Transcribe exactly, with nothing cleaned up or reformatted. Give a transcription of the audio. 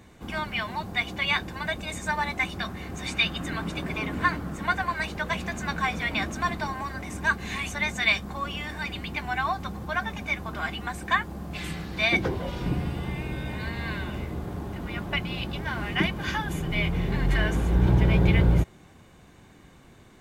興味を持った人や友達に誘われた人、そしていつも来てくれるファン、さまざまな人が一つの会場に集まると思うのですが、はい、それぞれこういう風に見てもらおうと心がけていることはありますかですって。うんでもやっぱり今はライブハウスで歌わせていただいてるんです。